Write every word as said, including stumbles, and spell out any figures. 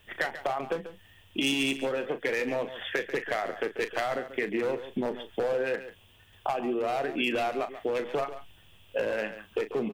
desgastante, y por eso queremos festejar, festejar que Dios nos puede ayudar y dar la fuerza eh, de cumplir